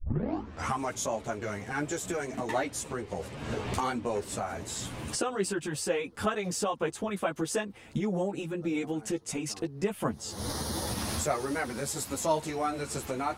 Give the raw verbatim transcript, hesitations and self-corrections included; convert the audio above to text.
how much salt I'm doing. I'm just doing a light sprinkle on both sides. Some researchers say cutting salt by twenty-five percent, you won't even be able to taste a difference. So remember, this is the salty one, this is the not